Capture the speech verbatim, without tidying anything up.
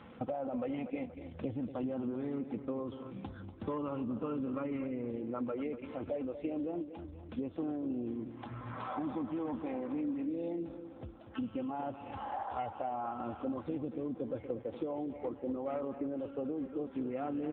acá de Lambayeque, que es el payar bebé, que todos, todos los agricultores del Valle de Lambayeque están acá y lo siembran, y es un, un cultivo que rinde bien y que más hasta, como se dice, producto para exportación, porque Novagro tiene los productos ideales